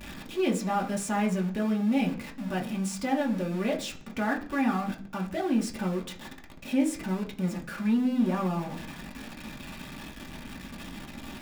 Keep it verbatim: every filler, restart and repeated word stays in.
He is about the size of Billy Mink, but instead of the rich dark brown of Billy's coat, his coat is a creamy yellow.